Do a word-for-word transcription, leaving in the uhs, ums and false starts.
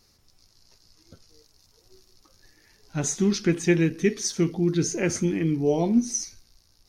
Hast du spezielle Tipps für gutes Essen in Worms?